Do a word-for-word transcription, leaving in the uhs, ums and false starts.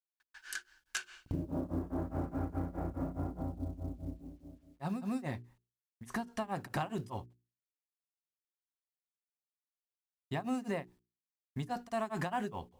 ラムネ見つかったらガルド。ヤムネ見つかったらガラルド。